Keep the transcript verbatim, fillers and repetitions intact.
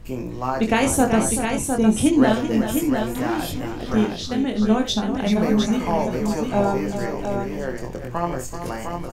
begeistert, dass, begeistert, den Kindern, den Kindern die Stämme in Deutschland einfach